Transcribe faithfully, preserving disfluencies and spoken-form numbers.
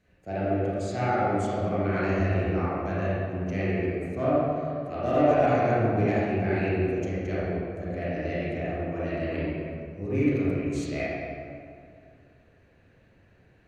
فلم يتوسعهم صبرا على هذه العربدة من جانب الكفار، فضرب أحدهم بلحم بعير فشجه، فكان ذلك أول دم أريق في الإسلام.